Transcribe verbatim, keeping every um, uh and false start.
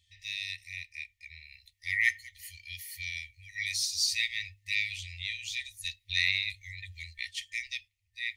a record for, of uh, more or less seven thousand users that play only one match. And the, the